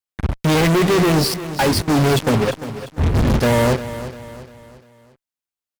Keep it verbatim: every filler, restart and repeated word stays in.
He ended his high school years from here. The